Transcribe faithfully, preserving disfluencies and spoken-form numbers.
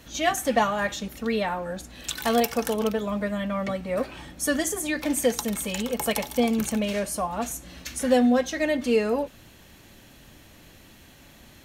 just about actually three hours. I let it cook a little bit longer than I normally do. So this is your consistency. It's like a thin tomato sauce. So then what you're gonna do